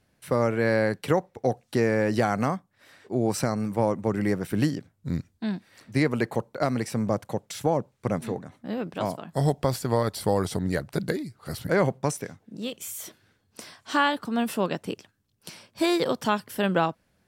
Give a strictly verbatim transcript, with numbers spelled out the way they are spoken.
för eh, kropp och eh, hjärna. Och sen vad, vad du lever för liv. Mm. Mm. Det är väl det kort, äh, men liksom bara ett kort svar på den mm. frågan. Det är ett bra ja. svar. Jag hoppas det var ett svar som hjälpte dig, Jasmine. Ja, jag hoppas det. Yes. Här kommer en fråga till. Hej och tack för en bra